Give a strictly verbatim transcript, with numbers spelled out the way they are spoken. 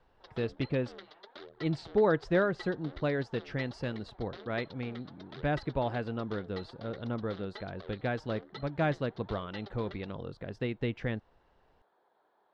this because in sports there are certain players that transcend the sport, right? I mean, basketball has a number of those, uh, a number of those guys, but guys like, but guys like LeBron and Kobe and all those guys, they they trans.